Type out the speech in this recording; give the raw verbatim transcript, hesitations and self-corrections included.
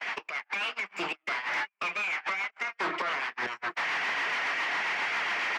è in attività ed è aperta tutto l'anno.